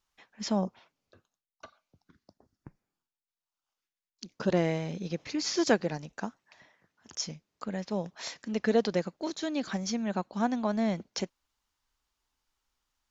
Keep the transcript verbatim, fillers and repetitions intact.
그래서 그래, 이게 필수적이라니까? 그치? 그래서, 근데 그래도 내가 꾸준히 관심을 갖고 하는 거는 제,